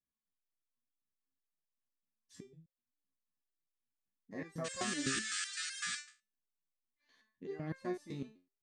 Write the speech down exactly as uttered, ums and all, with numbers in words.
Sim, exatamente. Eu acho assim.